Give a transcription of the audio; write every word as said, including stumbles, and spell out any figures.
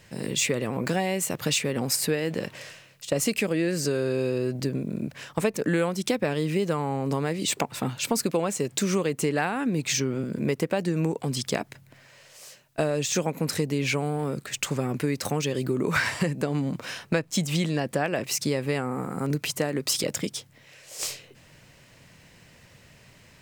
Euh, je suis allée en Grèce, après je suis allée en Suède. J'étais assez curieuse euh, de... En fait, le handicap est arrivé dans, dans ma vie. Je pense, enfin, je pense que pour moi, ça a toujours été là, mais que je ne mettais pas de mot handicap. Euh, je rencontrais des gens que je trouvais un peu étranges et rigolos dans mon, ma petite ville natale, puisqu'il y avait un, un hôpital psychiatrique.